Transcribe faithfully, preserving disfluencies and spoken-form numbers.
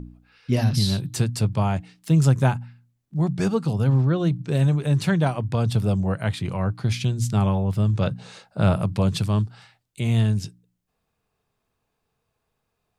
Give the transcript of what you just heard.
Yes. You know, to, to buy things like that were biblical. They were really, and it, and it turned out a bunch of them were actually are Christians, not all of them, but uh, a bunch of them. And